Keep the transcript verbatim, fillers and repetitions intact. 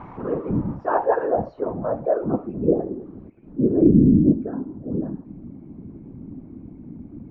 repensar la relación materno-filial y reivindica una